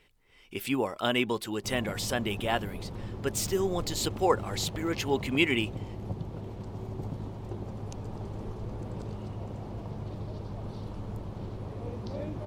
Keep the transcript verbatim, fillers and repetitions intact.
If you are unable to attend our Sunday gatherings, but still want to support our spiritual community,